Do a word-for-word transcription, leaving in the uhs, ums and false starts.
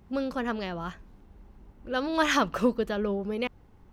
มึงควรทำไงวะแล้วมึงมาถามกูกูจะรู้ไหมเนี่ย